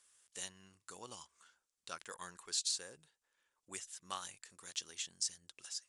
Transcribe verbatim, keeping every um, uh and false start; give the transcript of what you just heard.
Then go along, Doctor Arnquist said, with my congratulations and blessings.